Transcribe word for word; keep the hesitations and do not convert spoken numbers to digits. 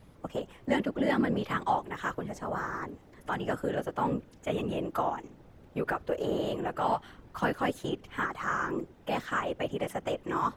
โอเคเรื่องทุกเรื่องมันมีทางออกนะคะคุณชัชวาลตอนนี้ก็คือเราจะต้องใจเย็นๆก่อนอยู่กับตัวเองแล้วก็ค่อยๆ ค, คิดหาทางแก้ไขไปทีละสเต็ปเนาะ